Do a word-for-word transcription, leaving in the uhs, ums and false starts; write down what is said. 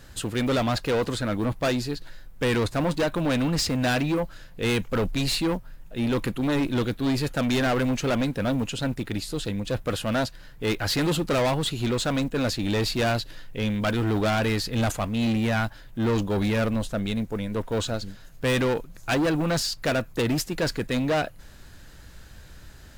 sufriéndola más que otros en algunos países, pero estamos ya como en un escenario eh, propicio. Y lo que tú me, lo que tú dices también abre mucho la mente, ¿no? Hay muchos anticristos, hay muchas personas eh, haciendo su trabajo sigilosamente en las iglesias, en varios lugares, en la familia, los gobiernos también imponiendo cosas, pero hay algunas características que tenga